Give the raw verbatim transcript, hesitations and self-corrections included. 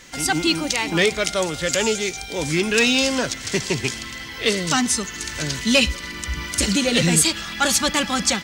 सब ठीक हो जाएगा। नहीं करता हूँ सेठानी जी, वो गिन रही है ना। पाँच सौ ले, जल्दी ले ले पैसे और अस्पताल पहुँच जा।